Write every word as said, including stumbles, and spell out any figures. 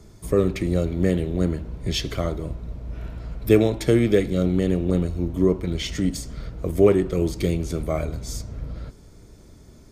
referring to young men and women in Chicago. They won't tell you that young men and women who grew up in the streets avoided those gangs and violence.